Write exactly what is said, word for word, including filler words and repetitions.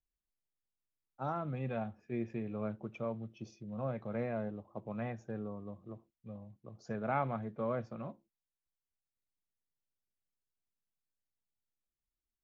Ah, mira, sí, sí, lo he escuchado muchísimo, ¿no? De Corea, de los japoneses, los, los, los, los, los C-dramas y todo eso, ¿no?